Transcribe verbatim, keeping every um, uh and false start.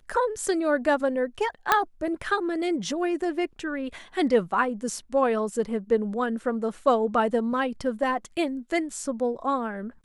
Come, Señor Governor, get up and come and enjoy the victory, and divide the spoils that have been won from the foe by the might of that invincible arm."